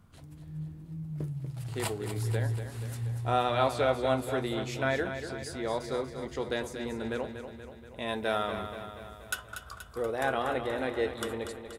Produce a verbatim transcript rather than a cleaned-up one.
cable release there. Uh, I also have one for the Schneider, so you see also neutral density in the middle. And um, throw that on again, I get even